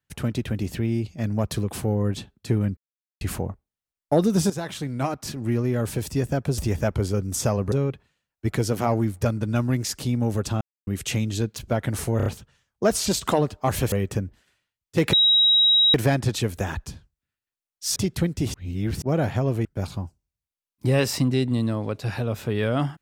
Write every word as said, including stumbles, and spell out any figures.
twenty twenty-three and what to look forward to in twenty-four. Although this is actually not really our fiftieth episode, fiftieth episode and celebration, because of how we've done the numbering scheme over time. We've changed it back and forth. Let's just call it our fiftieth and take advantage of that. twenty twenty, what a hell of a year. Yes, indeed, you know, what a hell of a year.